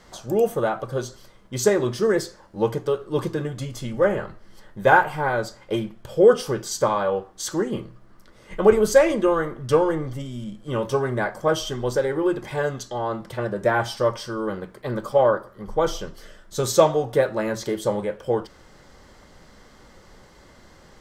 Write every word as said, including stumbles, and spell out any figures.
rule for that, because you say luxurious, look at the look at the new D T Ram. That has a portrait style screen. And what he was saying during during the you know during that question was that it really depends on kind of the dash structure and the and the car in question. So some will get landscape, some will get portrait.